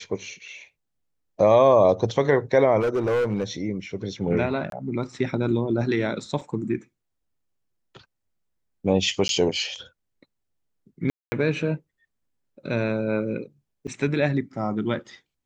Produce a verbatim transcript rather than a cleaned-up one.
خش. اه كنت فاكر بتكلم على الواد اللي هو من الناشئين، مش فاكر اسمه لا ايه. لا يا عم، الواد سيحة ده اللي هو الأهلي يعني الصفقة جديدة. ماشي خش يا باشا. يا باشا، آه استاد الأهلي بتاع دلوقتي